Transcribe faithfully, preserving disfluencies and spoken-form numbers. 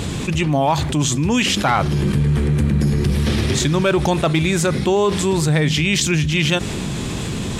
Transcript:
de mortos no estado. Esse número contabiliza todos os registros de janeiro